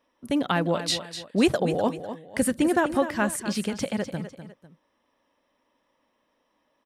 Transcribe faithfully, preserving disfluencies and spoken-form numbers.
thing I watch, I watch with awe, because the thing about podcasts is you get to edit them.